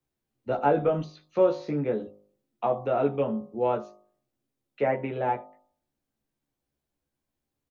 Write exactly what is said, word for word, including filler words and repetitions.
The album's first single of the album was Cadillac.